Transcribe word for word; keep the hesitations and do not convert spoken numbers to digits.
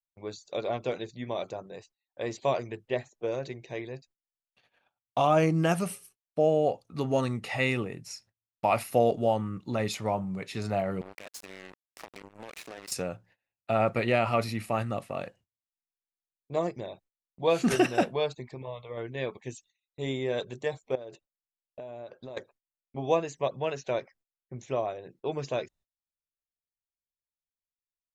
was I, I don't know if you might have done this. Uh, he's fighting the Death Bird in Caelid. I never fought the one in Caelid, but I fought one later on, which is an area we'll get to probably much later. Uh, but yeah, how did you find that fight? Nightmare. Worse than uh, worse than Commander O'Neill because he uh, the Death Bird uh like well one is one is like can fly and almost like